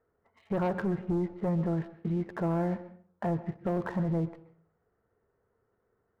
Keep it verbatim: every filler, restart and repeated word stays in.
Chirac refused to endorse Philly's Carr as the sole candidate.